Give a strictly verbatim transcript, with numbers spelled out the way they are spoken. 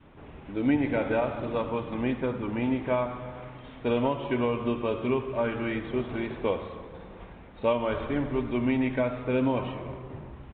Duminica de astăzi a fost numită Duminica strămoșilor după trup ai lui Iisus Hristos, sau mai simplu, Dumica strămoșilor.